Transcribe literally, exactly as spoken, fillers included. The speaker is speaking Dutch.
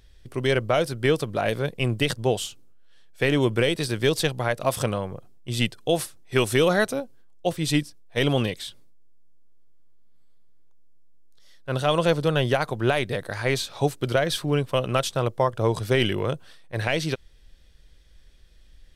Die proberen buiten beeld te blijven in dicht bos. Veluwebreed is de wildzichtbaarheid afgenomen. Je ziet of heel veel herten, of je ziet helemaal niks. En dan gaan we nog even door naar Jacob Leidekker. Hij is hoofdbedrijfsvoering van het Nationale Park de Hoge Veluwe. En hij ziet